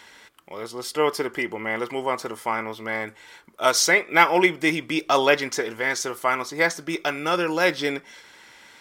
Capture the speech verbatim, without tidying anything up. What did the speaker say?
Well, let's let's throw it to the people, man. Let's move on to the finals, man. Uh, Saint, not only did he beat a legend to advance to the finals, he has to beat another legend